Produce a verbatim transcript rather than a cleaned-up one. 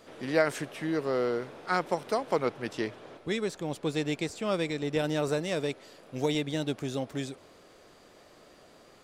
Il y a un futur euh, important pour notre métier. Oui, parce qu'on se posait des questions avec les dernières années, avec, on voyait bien de plus en plus